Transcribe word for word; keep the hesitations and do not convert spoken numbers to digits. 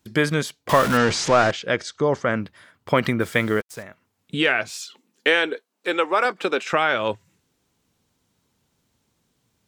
business partner slash ex-girlfriend pointing the finger at Sam. Yes. And in the run-up to the trial,